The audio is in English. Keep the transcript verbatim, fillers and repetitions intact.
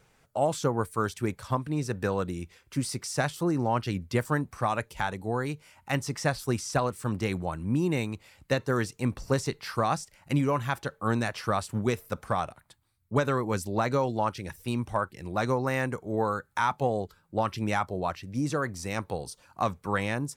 also refers to a company's ability to successfully launch a different product category and successfully sell it from day one, meaning that there is implicit trust and you don't have to earn that trust with the product. Whether it was Lego launching a theme park in Legoland or Apple launching the Apple Watch, these are examples of brands